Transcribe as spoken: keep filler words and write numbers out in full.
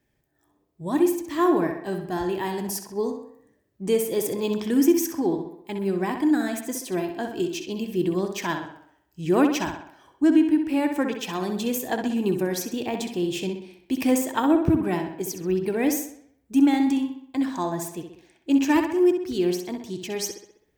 What is the power of Bali Island School? This is an inclusive school, and we recognize the strength of each individual child. Your child will be prepared for the challenges of the university education because our program is rigorous, demanding, and holistic, interacting with peers and teachers